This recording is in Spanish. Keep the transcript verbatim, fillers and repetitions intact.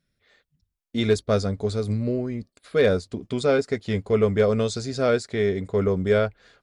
y les pasan cosas muy feas. Tú, tú sabes que aquí en Colombia, o no sé si sabes que en Colombia